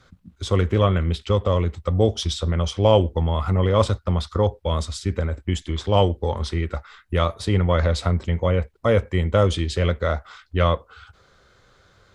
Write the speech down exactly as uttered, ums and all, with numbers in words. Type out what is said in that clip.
se oli tilanne, missä Jota oli tuota boksissa menossa laukomaan. Hän oli asettamassa kroppaansa siten, että pystyisi laukoon siitä, ja siinä vaiheessa häntä niin kuin ajettiin täysin selkää, ja